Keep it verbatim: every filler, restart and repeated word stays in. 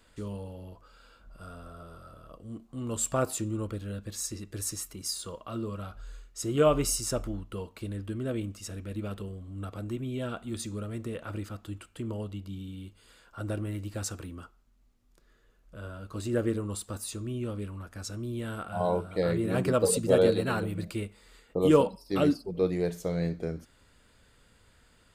uh, un, uno spazio ognuno per, per, se, per se stesso. Allora, se io avessi saputo che nel duemilaventi sarebbe arrivato una pandemia, io sicuramente avrei fatto in tutti i modi di andarmene di casa prima, uh, così da avere uno spazio mio, avere una casa mia, uh, ah, ok, avere anche la possibilità di allenarmi, perché io al... vissuto diversamente.